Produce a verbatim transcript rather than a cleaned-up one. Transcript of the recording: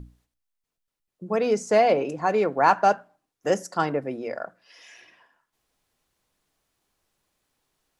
what do you say? How do you wrap up this kind of a year?